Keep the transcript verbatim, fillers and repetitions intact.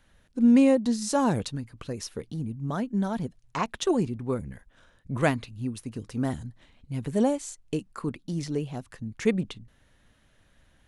The mere desire to make a place for Enid might not have actuated Werner, granting he was the guilty man. Nevertheless, it could easily have contributed.